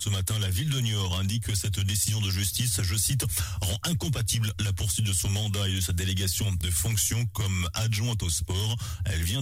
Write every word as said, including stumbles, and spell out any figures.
Ce matin, la ville de Niort indique que cette décision de justice, je cite, rend incompatible la poursuite de son mandat et de sa délégation de fonction comme adjointe au sport. Elle vient